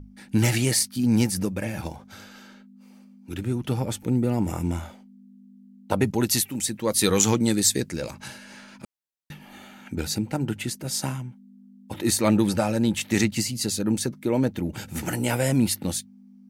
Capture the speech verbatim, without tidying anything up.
Nevěstí nic dobrého. Kdyby u toho aspoň byla máma. Ta by policistům situaci rozhodně vysvětlila. Byl jsem tam dočista sám. Od Islandu vzdálený čtyři tisíce sedm set kilometrů v mrňavé místnosti.